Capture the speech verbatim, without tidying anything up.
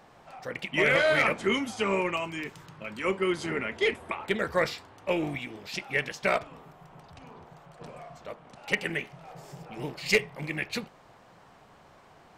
Try to keep my yeah, hook up. Tombstone on the on Yokozuna. Get fucked. Give me a crush. Oh, you little shit! You had to stop. Stop kicking me. You little shit! I'm gonna shoot.